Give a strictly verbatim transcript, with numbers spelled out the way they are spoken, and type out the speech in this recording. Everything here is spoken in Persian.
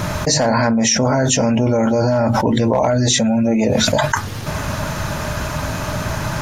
سرهم به شوهر جان دلار دادن و پول با ارزش اون رو گرفتن.